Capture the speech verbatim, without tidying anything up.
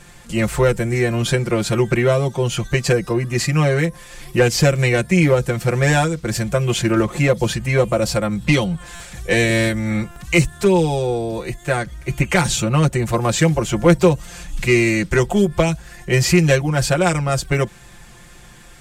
quien fue atendida en un centro de salud privado con sospecha de COVID diecinueve y al ser negativa esta enfermedad, presentando serología positiva para sarampión. Eh, esto, esta, este caso, ¿no? Esta información, por supuesto, que preocupa, enciende algunas alarmas, pero